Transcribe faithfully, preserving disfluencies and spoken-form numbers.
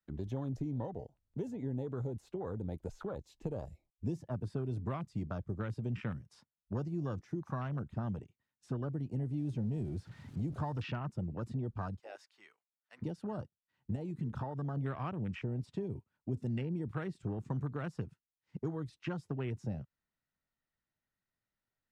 To join T-Mobile. Visit your neighborhood store to make the switch today. This episode is brought to you by Progressive Insurance. Whether you love true crime or comedy, celebrity interviews or news, you call the shots on what's in your podcast queue. And guess what? Now you can call them on your auto insurance too with the Name Your Price tool from Progressive. It works just the way it sounds.